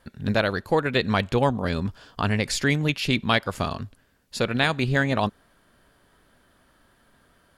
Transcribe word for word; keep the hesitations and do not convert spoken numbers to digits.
and that I recorded it in my dorm room on an extremely cheap microphone. So to now be hearing it on